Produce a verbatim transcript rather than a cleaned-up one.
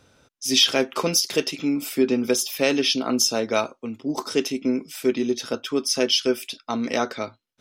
Sie schreibt Kunstkritiken für den Westfälischen Anzeiger und Buchkritiken für die Literaturzeitschrift Am Erker.